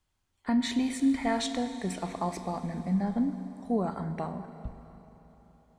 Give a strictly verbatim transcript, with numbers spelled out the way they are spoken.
Anschließend herrschte, bis auf Ausbauten im Inneren, Ruhe am Bau.